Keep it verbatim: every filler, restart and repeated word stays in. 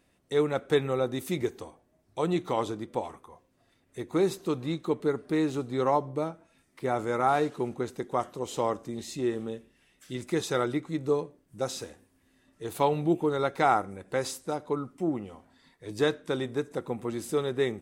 è una pennola di fegato, ogni cosa di porco. E questo dico per peso di roba che averai con queste quattro sorti insieme, il che sarà liquido da sé. E fa un buco nella carne, pesta col pugno, e getta lì detta composizione dentro,